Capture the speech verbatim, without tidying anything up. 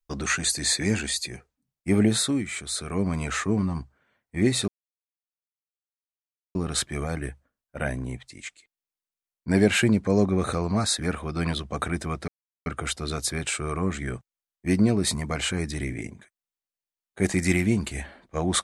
душистой свежестью, и в лесу еще сыром и нешумном весело распевали ранние птички. На вершине пологого холма, сверху донизу покрытого только что зацветшую рожью, виднелась небольшая деревенька. К этой деревеньке по узкому